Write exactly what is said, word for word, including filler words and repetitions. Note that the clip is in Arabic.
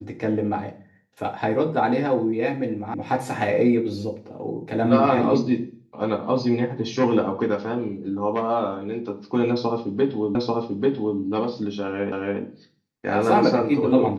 تتكلم معاه، فهيرد عليها ويعمل معاها محادثة حقيقية بالظبط أو كلام لا انا حقيقي. قصدي انا قصدي من ناحيه الشغل او كده، فاهم؟ اللي هو بقى ان انت كل الناس قاعده في البيت والناس قاعده في البيت وده بس اللي شغال. يعني انا فاهمك مثلا أكيد تقول طبعا. له